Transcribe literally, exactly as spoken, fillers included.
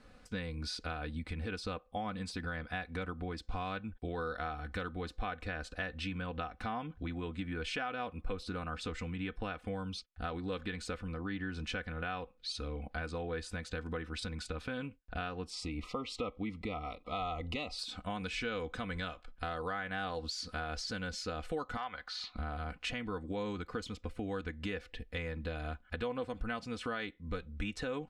things, uh, you can hit us up on Instagram at gutterboyspod or uh, gutterboyspodcast at gmail dot com. We will give you a shout out and post it on our social media platforms. Uh, we love getting stuff from the readers and checking it out. So as always, thanks to everybody for sending stuff in. Uh, let's see. First up, we've got uh, a guest on the show coming up. Uh, Ryan Alves uh, sent us uh, four comics. Uh, Chamber of Woe, The Christmas Before, The Gift, and uh, I don't know if I'm pronouncing this right, but Beto.